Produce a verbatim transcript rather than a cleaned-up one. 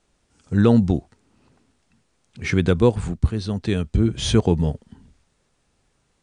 Lambeaux. Je vais d'abord vous présenter un peu ce roman.